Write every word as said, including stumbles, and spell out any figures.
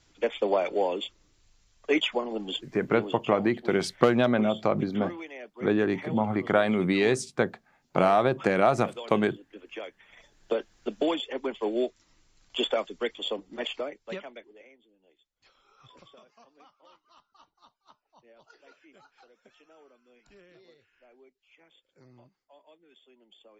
That's the way it was. Each one of them was, tie predpoklady, ktoré spĺňame na to, aby sme vedeli, mohli krajinu viesť, tak práve teraz, a v tom je... But the boys went for a walk just after breakfast on match day. They yep. come back with their hands in their knees. So, I mean, yeah, they did, but you know what I mean. Yeah. They were just... Mm. I, I've never seen them so